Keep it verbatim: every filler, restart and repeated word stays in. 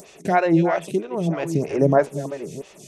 Cara, eu acho que ele não é um Messi, ele é mais um Real Madrid.